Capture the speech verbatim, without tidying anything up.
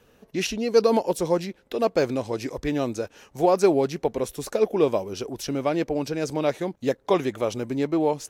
Jeśli nie wiadomo o co chodzi, to na pewno chodzi o pieniądze. Władze Łodzi po prostu skalkulowały, że utrzymywanie połączenia z Monachium, jakkolwiek ważne by nie było,